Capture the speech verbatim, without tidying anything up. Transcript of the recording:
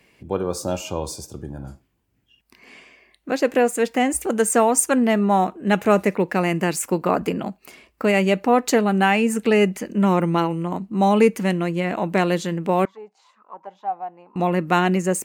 Bolje vas našao, sestra Biljana. Vaše preosveštenstvo, da se osvrnemo na proteklu kalendarsku godinu, koja je počela na izgled normalno. Molitveno je obeležen Božić, održavani molebani za